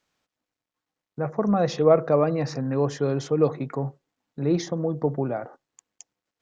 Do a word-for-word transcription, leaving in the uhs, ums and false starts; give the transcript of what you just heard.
La forma de llevar Cabañas el negocio del zoológico le hizo muy popular.